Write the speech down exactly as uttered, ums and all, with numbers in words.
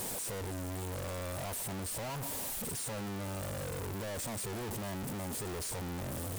för i uh, Afghanistan som uh, var samtidigt med en, med en kille som uh,